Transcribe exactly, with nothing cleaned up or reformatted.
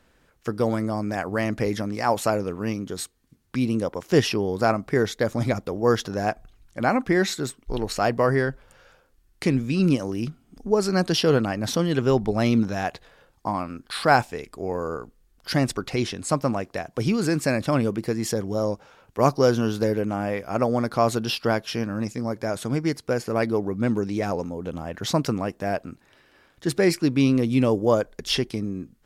for going on that rampage on the outside of the ring, just beating up officials. Adam Pearce definitely got the worst of that. And Adam Pearce, just a little sidebar here, conveniently wasn't at the show tonight. Now, Sonya Deville blamed that on traffic or transportation, something like that. But he was in San Antonio because he said, well, Brock Lesnar's there tonight. I don't want to cause a distraction or anything like that. So maybe it's best that I go remember the Alamo tonight or something like that. And just basically being a you-know-what, a chicken